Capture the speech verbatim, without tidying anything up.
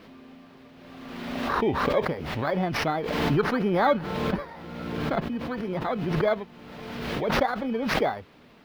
Whew, okay, right-hand side. You're freaking out? Are you freaking out? Just grab a... What's happening to this guy?